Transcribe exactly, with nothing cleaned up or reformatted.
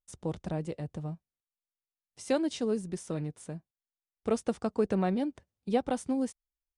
спорт ради этого. Все началось с бессонницы. Просто в какой-то момент я проснулась